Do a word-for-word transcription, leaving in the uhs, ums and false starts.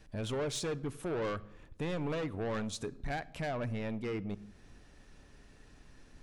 As I said before, them leghorns that Pat Callahan gave me